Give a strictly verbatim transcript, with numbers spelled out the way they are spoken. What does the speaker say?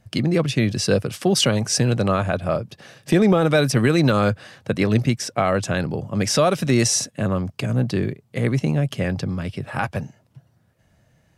given the opportunity to surf at full strength sooner than I had hoped. Feeling motivated to really know that the Olympics are attainable. I'm excited for this and I'm going to do everything I can to make it happen.